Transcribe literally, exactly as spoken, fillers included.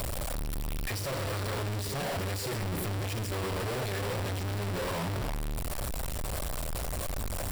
è stato protagonista della serie di fantascienza europea che era originale di Roma.